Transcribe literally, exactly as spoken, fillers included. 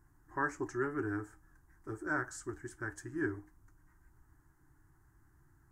partial derivative of x with respect to u.